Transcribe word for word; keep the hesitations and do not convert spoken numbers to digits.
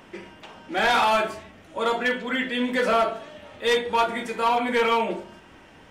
मैं आज और अपनी पूरी टीम के साथ एक बात की चेतावनी दे रहा हूं